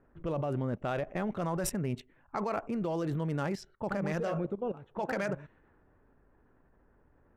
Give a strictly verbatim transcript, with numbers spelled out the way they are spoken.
pela base monetária, é um canal descendente. Agora, em dólares nominais, qualquer é merda... É muito volátil. Qualquer merda...